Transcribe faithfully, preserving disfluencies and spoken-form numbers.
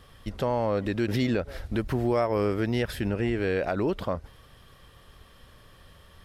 Étant des deux villes, de pouvoir venir sur une rive à l'autre.